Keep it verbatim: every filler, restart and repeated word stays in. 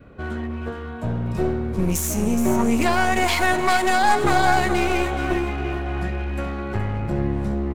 misimu ya rehema na amani.